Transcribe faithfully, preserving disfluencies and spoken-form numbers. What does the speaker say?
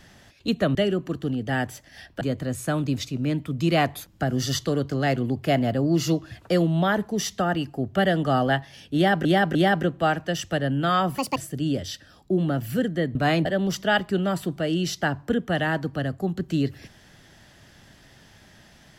E também oportunidade para a atração de investimento direto. Para o gestor hoteleiro Lucane Araújo, é um marco histórico para Angola e abre, abre, abre portas para novas parcerias. Uma verdade bem para mostrar que o nosso país está preparado para competir